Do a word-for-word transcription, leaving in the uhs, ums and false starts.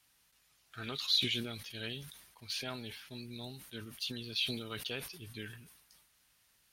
Un autre sujet d'intérêt concerne les fondements de l'optimisation de requêtes et de l'.